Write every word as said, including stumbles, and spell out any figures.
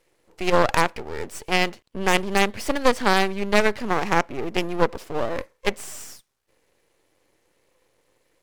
feel afterwards. And ninety-nine percent of the time, you never come out happier than you were before. It's